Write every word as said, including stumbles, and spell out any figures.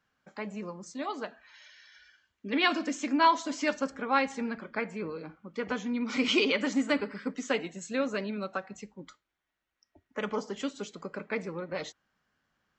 крокодиловы слезы. Для меня вот это сигнал, что сердце открывается именно крокодиловые. Вот я даже не, я даже не знаю, как их описать, эти слезы, они именно так и текут. Я просто чувствую, что как крокодил рыдаешь.